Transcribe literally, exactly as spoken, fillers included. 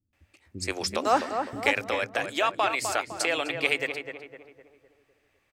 Sivusto kertoo, että Japanissa siellä on nyt kehitetty